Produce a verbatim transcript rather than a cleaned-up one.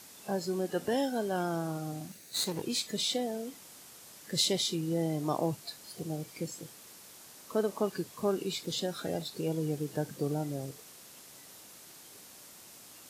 אז הוא מדבר על ה... שלאיש כשר, קשה שיהיה מעות, זאת אומרת כסף. קודם כל, כי כל איש כשר חייב שתהיה לו ירידה גדולה מאוד.